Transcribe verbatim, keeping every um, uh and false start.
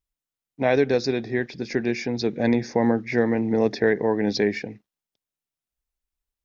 Neither does it adhere to the traditions of any former German military organization.